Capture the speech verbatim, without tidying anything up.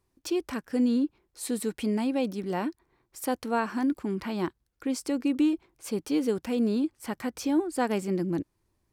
थि थाखोनि सुजुफिन्नाय बायदिब्ला, सातवाहन खुंथाइया खृष्टगिबि सेथि जौथाइनि साखाथियाव जागायजेन्दोंमोन।